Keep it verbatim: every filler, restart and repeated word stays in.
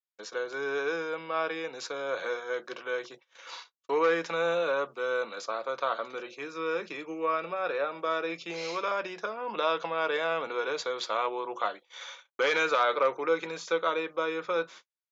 ምስለ ዝማሬ ንሰግድ ለኪ ወይትነበ መጽሐፈ ተአምርኪ ህዝበኪ ጉዋን ማርያም ባርኪ ወላዲተ አምላክ ማርያም እንበለ ሰብሳብ ወሩካቢ በይነ ዘአቅረብኩ ለኪ ንስተ ቃለ ይባየፈት